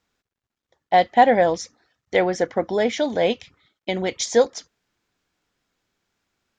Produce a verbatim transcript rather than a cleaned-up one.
At Petterhills there was a proglacial lake in which silts